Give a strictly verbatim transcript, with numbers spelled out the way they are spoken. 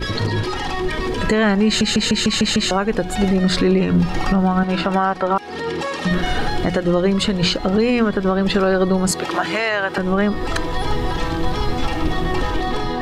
תראה, אני שומעת רק את הצדדים השליליים. כלומר, אני שומעת רק את הדברים שנשארים, את הדברים שלא ירדו מספיק מהר, את הדברים...